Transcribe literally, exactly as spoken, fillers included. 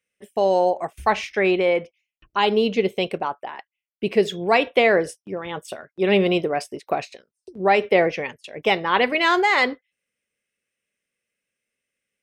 full or frustrated, I need you to think about that, because right there is your answer. You don't even need the rest of these questions. Right there is your answer. Again, not every now and then,